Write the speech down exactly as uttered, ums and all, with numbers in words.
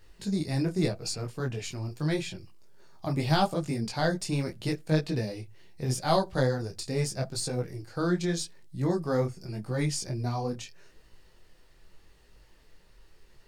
to the end of the episode for additional information. On behalf of the entire team at Get Fed Today, it is our prayer that today's episode encourages your growth in the grace and knowledge